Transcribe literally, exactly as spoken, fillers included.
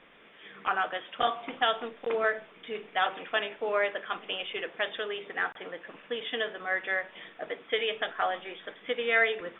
On August twelfth, two thousand twenty-four, the company issued a press release announcing the completion of the merger of its Citius Oncology subsidiary with